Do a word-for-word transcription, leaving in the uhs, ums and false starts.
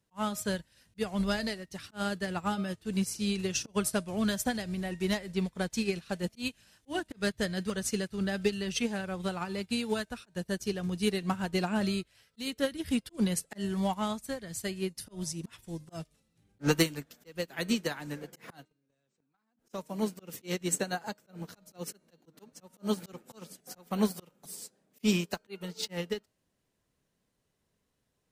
عاصر بعنوان الاتحاد العام التونسي لشغل سبعون سنة من البناء الديمقراطي الحدثي. واكبت الندوة رسالتنا بالجهة روضة العلاقي وتحدثت إلى مدير المعهد العالي لتاريخ تونس المعاصر السيد فوزي محفوظ. لدينا كتابات عديدة عن الاتحاد. سوف نصدر في هذه السنة أكثر من خمسة أو ستة كتب. سوف نصدر قرص سوف نصدر قص فيه تقريبا الشهادات